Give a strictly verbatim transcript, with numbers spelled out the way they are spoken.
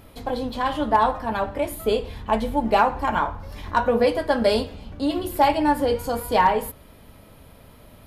para a gente ajudar o canal a crescer, a divulgar o canal. Aproveita também e me segue nas redes sociais.